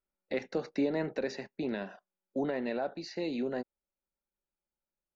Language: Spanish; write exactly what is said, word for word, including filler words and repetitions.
Estos tienen tres espinas, una en el ápice y una en